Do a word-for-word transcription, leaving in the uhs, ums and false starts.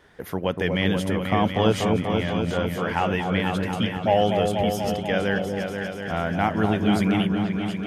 for what they managed to accomplish and, and uh, for how they've managed to keep all those pieces together, uh, not really losing any